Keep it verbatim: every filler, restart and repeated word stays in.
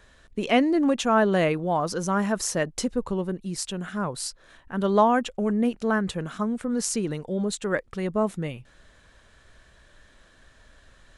The end in which I lay was, as I have said, typical of an Eastern house, and a large ornate lantern hung from the ceiling almost directly above me.